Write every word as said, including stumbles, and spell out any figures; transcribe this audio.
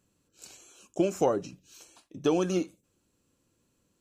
com Ford. Então ele